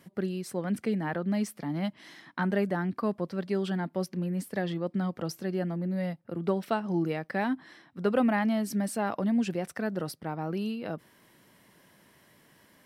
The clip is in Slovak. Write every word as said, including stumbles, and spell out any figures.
Pri Slovenskej národnej strane Andrej Danko potvrdil, že na post ministra životného prostredia nominuje Rudolfa Huliaka. V Dobrom ráne sme sa o ňom už viackrát rozprávali.